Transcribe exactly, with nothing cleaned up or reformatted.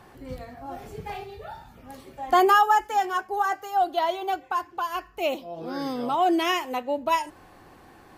Tanawate ang ako ate o, gayo nagpakpaakte. Oh, mm, mao na, naguba.